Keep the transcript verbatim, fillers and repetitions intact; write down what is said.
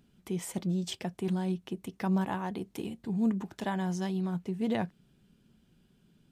ty srdíčka, ty lajky, ty kamarády, ty, tu hudbu, která nás zajímá, ty videa.